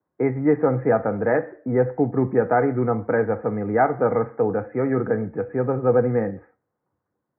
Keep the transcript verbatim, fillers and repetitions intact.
És llicenciat en Dret i és copropietari d'una empresa familiar de restauració i organització d'esdeveniments.